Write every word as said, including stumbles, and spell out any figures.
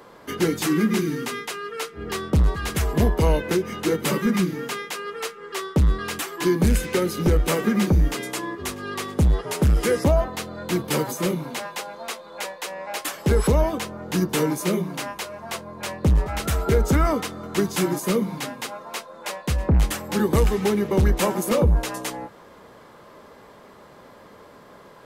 Yeah, G B. Whoop poppin', yeah, poppin'. Denise dance, yeah, poppin'. Des fois, il pop some. Des fois, il parle some. Yeah, chill, we chill some. We don't have the money, but we pop some.